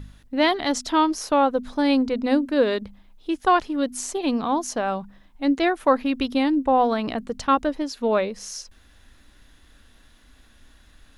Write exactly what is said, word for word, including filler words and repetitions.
Then, as Tom saw the playing did no good, he thought he would sing also, and therefore he began bawling at the top of his voice.